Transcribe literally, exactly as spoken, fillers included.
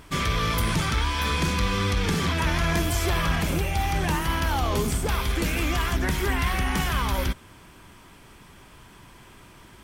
Heroes of the underground.